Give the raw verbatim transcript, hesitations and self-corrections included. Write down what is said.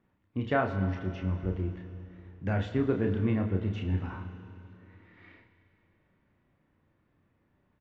Nici azi nu știu cine a plătit, dar știu că pentru mine a plătit cineva.